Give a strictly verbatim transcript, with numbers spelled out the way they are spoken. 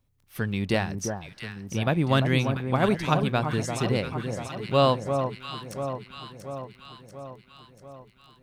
for new dads. And you might be wondering, why are we talking about this today? Well,